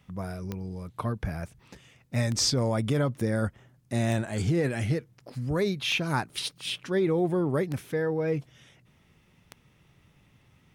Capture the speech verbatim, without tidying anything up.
by a little uh, cart path. And so I get up there and I hit, I hit great shot straight over right in the fairway.